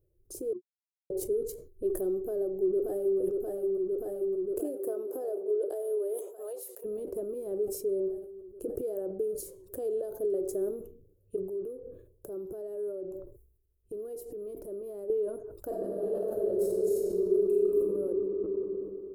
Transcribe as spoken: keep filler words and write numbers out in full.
Tye coc i Kampala Gulu Highway ki i Kampala Gulu Highway ngwec pi mita mia abicel ki pyerabic ka iloko lacam i gudo Kampala road. Ingwec pi mita mia aryo ka dok iloko lacuc i gudo Kikum road.